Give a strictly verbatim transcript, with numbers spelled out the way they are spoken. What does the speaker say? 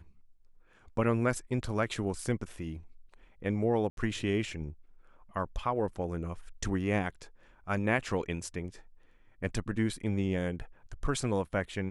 But unless intellectual sympathy and moral appreciation are powerful enough to react on natural instinct and to produce in the end the personal affection